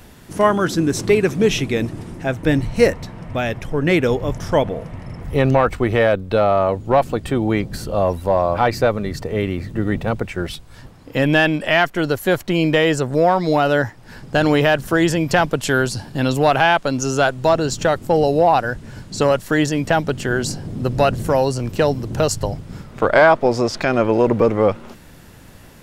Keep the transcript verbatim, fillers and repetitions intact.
Farmers in the state of Michigan have been hit by a tornado of trouble. In March, we had uh, roughly two weeks of uh, high seventies to eighty degree temperatures. And then after the fifteen days of warm weather, then we had freezing temperatures. And as what happens is that bud is chock full of water. So at freezing temperatures, the bud froze and killed the pistil. For apples, it's kind of a little bit of a